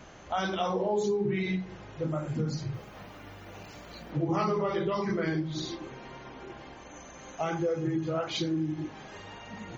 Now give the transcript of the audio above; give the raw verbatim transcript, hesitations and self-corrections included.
And I will also read the manifesto. We'll hand over the documents and there'll be interaction